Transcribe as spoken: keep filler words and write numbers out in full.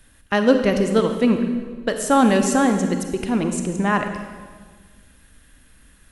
I looked at his little finger, but saw no signs of its becoming schismatic.